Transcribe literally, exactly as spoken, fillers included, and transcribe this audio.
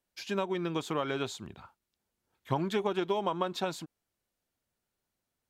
추진하고 있는 것으로 알려졌습니다. 경제과제도 만만치 않습니다.